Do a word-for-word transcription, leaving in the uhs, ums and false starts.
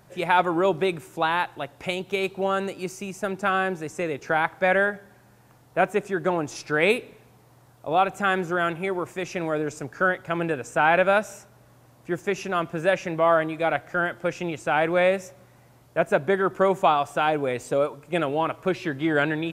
If you have a real big flat, like pancake one that you see sometimes, they say they track better. That's if you're going straight. A lot of times around here we're fishing where there's some current coming to the side of us. If you're fishing on possession bar and you got a current pushing you sideways, that's a bigger profile sideways, so it's going to want to push your gear underneath